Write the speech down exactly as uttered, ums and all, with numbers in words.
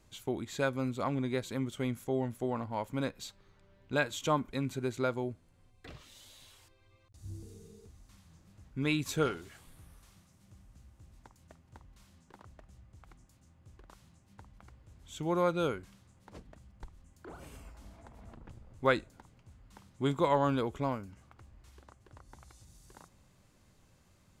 It's forty-seven, so I'm going to guess in between four and four and a half minutes. Let's jump into this level. Me too. So what do I do? Wait, we've got our own little clone.